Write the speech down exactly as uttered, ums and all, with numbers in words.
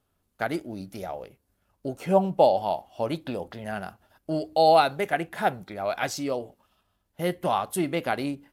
甲你围掉的，有恐怖吼，互你叫惊啦，有乌啊要甲你砍掉的，还是有迄大水要甲你